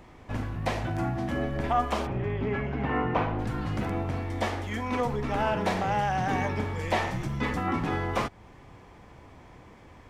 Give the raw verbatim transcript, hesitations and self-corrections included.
You know we gotta find a way.